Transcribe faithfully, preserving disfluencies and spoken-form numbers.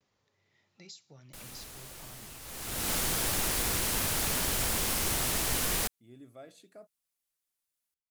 This one is for Annie. E ele vai esticar